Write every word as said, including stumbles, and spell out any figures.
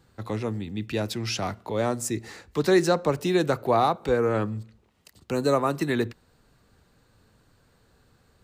La cosa mi, mi piace un sacco, e anzi potrei già partire da qua per, per andare avanti nelle